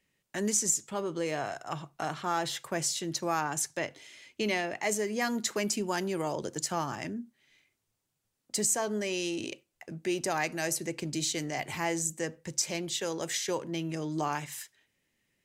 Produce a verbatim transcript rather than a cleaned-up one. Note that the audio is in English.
and this is probably a, a, a harsh question to ask, but, you know, as a young twenty-one-year-old at the time, to suddenly be diagnosed with a condition that has the potential of shortening your life